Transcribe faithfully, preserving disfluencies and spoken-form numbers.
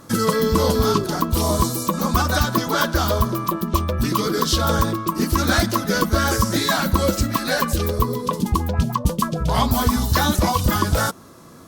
No man can cause, no matter the weather, we go dey shine. If you like to dey vex, me I go jubilate you. Omo, you can't stop my life.